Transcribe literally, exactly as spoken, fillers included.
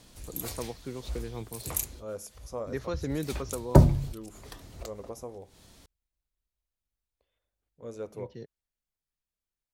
De savoir toujours ce que les gens pensent. Ouais, c'est pour ça. Des fois, c'est mieux de pas savoir. De ouf. On ne pas savoir. Vas-y, à toi. Okay.